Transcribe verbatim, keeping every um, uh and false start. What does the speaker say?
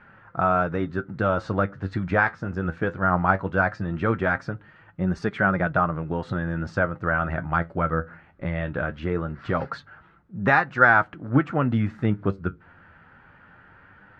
Uh, they d- d- selected the two Jacksons in the fifth round, Michael Jackson and Joe Jackson. In the sixth round, they got Donovan Wilson, and in the seventh round, they had Mike Weber and uh, Jalen Jelks. That draft, which one do you think was the